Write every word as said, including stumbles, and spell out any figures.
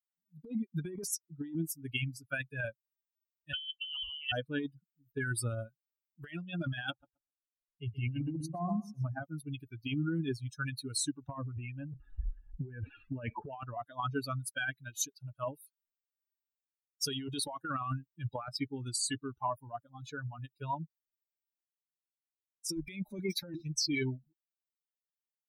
the, big, the biggest grievance of the game is the fact that I played, there's a randomly on the map a demon rune spawns, and what happens when you get the demon rune is you turn into a super powerful demon with like quad rocket launchers on its back and a shit ton of health. So you would just walk around and blast people with this super powerful rocket launcher and one hit kill them. So the game quickly turned into